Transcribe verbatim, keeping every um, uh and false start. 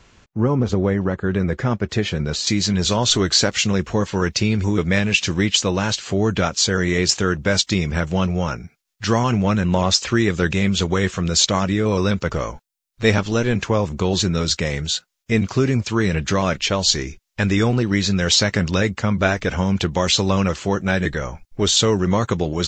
Roma's away record in the competition this season is also exceptionally poor for a team who have managed to reach the last four. Serie A's third-best team have won one, drawn one and lost three of their games away from the Stadio Olimpico. They have let in twelve goals in those games, including three in a draw at Chelsea, and the only reason their second-leg comeback at home to Barcelona a fortnight ago was so remarkable was